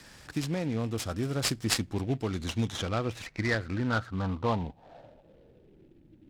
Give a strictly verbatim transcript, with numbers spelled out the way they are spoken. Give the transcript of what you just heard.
Κτισμένη όντως αντίδραση της Υπουργού Πολιτισμού της Ελλάδος, της κυρίας Λίνας Μενδώνη.